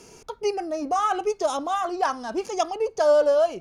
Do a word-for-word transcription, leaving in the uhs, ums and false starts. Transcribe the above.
ก็นี่มันในบ้านแล้วพี่เจออาม่าหรือยังอ่ะพี่ก็ยังไม่ได้เจอเลย